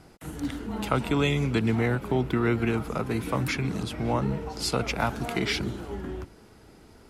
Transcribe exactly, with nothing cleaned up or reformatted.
Calculating the numerical derivative of a function is one such application.